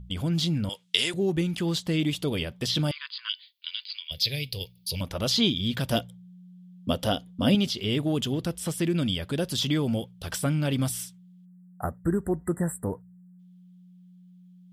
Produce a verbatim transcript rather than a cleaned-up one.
日本人の英語を勉強している人がやってしまいがちなななつの間違いとその正しい言い方、また毎日英語を上達させるのに役立つ資料もたくさんあります。Apple Podcast